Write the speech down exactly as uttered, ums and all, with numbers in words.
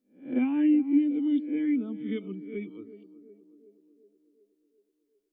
I the mercenaries, I forget what his fate was.